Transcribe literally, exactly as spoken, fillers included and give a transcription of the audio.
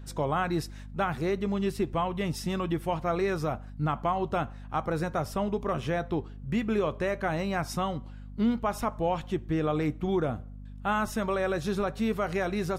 escolares da Rede Municipal de Ensino de Fortaleza. Na pauta, a apresentação do projeto Biblioteca em Ação, um passaporte pela leitura. A Assembleia Legislativa realiza